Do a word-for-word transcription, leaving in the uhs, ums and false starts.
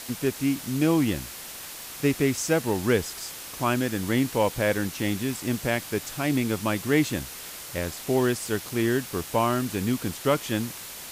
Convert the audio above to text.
fifty million. They face several risks. Climate and rainfall pattern changes impact the timing of migration. As forests are cleared for farms and new construction,